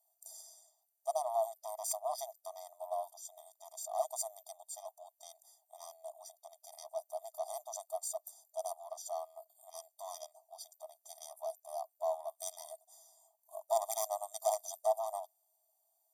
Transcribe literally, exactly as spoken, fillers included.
Tänään ollaan yhteydessä Washingtoniin. Me ollaan oltu sinne yhteydessä aikaisemminkin, mutta silloin puhuttiin Ylen Washingtonin kirjeenvaihtaja Mika Hentosen kanssa. Tänään vuorossa on Ylen toinen Washingtonin kirjeenvaihtaja Paula Vilén. Paula Vilén on Mika Hentosen tavoin ollut